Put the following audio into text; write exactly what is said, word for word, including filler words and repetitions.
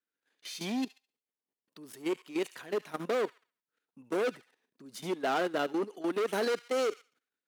शी, तुझे केस खाणे थांबव. बघ, तुझी लाळ लागून ओले झालेत ते.